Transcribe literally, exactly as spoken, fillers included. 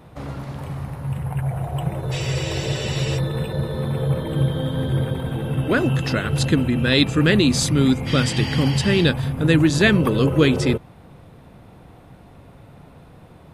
Whelk traps can be made from any smooth plastic container, and they resemble a weighted